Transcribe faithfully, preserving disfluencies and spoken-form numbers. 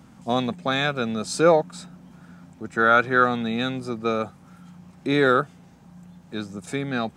on the plant, and the silks, which are out here on the ends of the ear, is the female